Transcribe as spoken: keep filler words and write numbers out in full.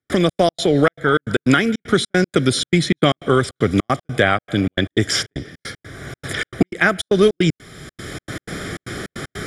from the fossil record that ninety percent of the species on Earth could not adapt and went extinct. We absolutely